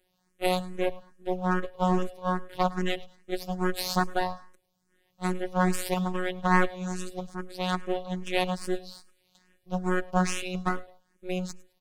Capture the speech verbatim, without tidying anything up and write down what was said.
And the, the word oath or covenant is the word sabbath. And they're very similar, and God uses them, for example, in Genesis. The word Beersheba means